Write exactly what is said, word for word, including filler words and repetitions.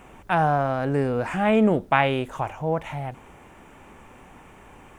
เอ่อหรือให้หนูไปขอโทษแทน